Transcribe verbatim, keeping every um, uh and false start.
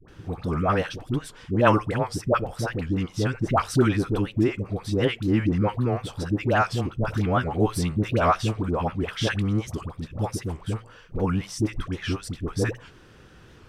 contre le mariage pour tous, mais en l'occurrence, c'est pas pour ça qu'elle démissionne, c'est parce que les autorités ont considéré qu'il y a eu des manquements sur sa déclaration de patrimoine. En gros, c'est une déclaration que doit remplir chaque ministre quand il prend ses fonctions pour lister toutes les choses qu'il possède.